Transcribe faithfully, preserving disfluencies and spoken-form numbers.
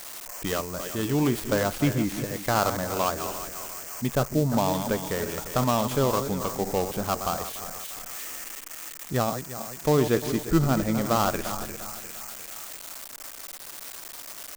ja julistaja tihisee käärmeen lailla. Mitä kummaa on tekeillä? Tämä on seurakuntakokouksen häpäissä. Ja toiseksi pyhän hengen vääristely.